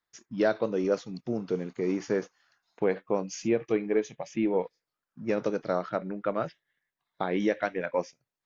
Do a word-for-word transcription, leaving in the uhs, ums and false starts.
Ya cuando llegas a un punto en el que dices, pues con cierto ingreso pasivo ya no tengo que trabajar nunca más, ahí ya cambia la cosa.